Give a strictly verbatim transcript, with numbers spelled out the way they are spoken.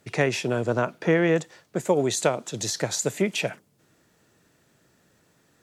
education over that period before we start to discuss the future.